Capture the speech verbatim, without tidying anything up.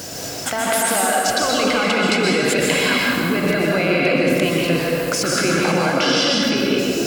That's uh, totally counterintuitive with the way that we think the Supreme Court should be.